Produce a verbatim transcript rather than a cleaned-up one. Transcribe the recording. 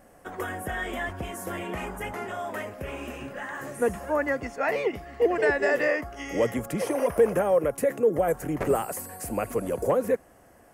Smartphone ya Kiswahili unadadeki. Wagifutisha wapendao na Tecno Y three Plus, smartphone ya kwanza